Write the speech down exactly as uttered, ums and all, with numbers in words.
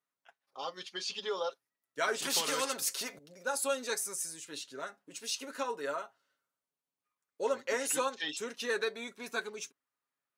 Abi üç beş iki diyorlar. Ya üç beş iki oğlum kim, nasıl oynayacaksınız siz üç beş iki lan? üç beş iki mi kaldı ya? Oğlum en son şey... Türkiye'de büyük bir takım üç